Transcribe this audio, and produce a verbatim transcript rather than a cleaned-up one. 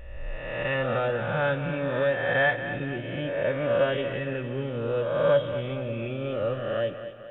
And by the time he went back, he would see everybody in the room was questioning the meaning of life.